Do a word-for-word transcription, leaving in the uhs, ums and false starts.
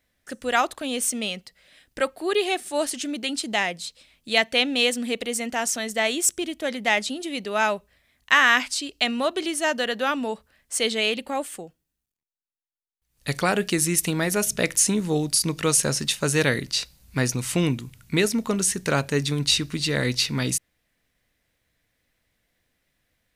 por autoconhecimento, procure reforço de uma identidade e até mesmo representações da espiritualidade individual, a arte é mobilizadora do amor, seja ele qual for. É claro que existem mais aspectos envoltos no processo de fazer arte, mas no fundo, mesmo quando se trata de um tipo de arte mais